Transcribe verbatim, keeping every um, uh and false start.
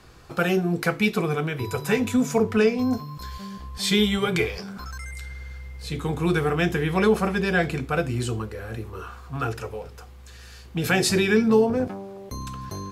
Prendo un capitolo della mia vita. Thank you for playing. See you again. Si conclude veramente. Vi volevo far vedere anche il paradiso magari, ma un'altra volta. Mi fa inserire il nome.